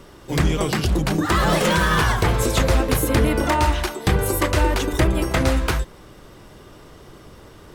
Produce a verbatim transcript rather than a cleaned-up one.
On ira jusqu'au bout. Si tu crois baisser les bras, si c'est pas du premier coup.